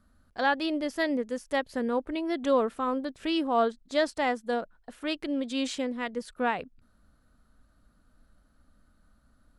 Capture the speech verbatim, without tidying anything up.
Aladdin descended the steps and, opening the door, found the three halls just as the African magician had described.